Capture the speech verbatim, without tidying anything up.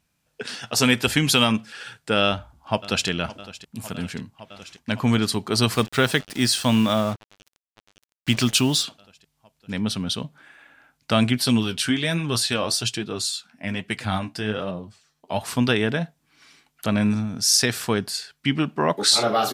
Also nicht der Film, sondern der Hauptdarsteller, Hauptdarsteller von dem Film. Dann kommen wir wieder zurück. Also Fort Perfect ist von äh, Beetlejuice, nehmen wir es einmal so. Dann gibt es ja noch die Trillion, was hier außersteht als eine bekannte, äh, auch von der Erde. Dann ein Cepheid Bibelbrox.